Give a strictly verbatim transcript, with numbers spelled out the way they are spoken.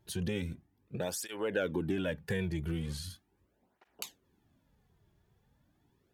Today, na say weather go dey like ten degrees.